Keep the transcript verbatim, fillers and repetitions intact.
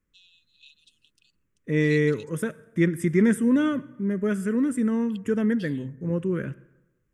Eh, o sea, tien- si tienes una, me puedes hacer una, si no, yo también tengo, como tú veas.